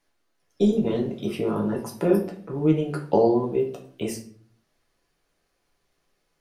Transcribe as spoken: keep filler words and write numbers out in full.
Even if you are an expert, reading all of it is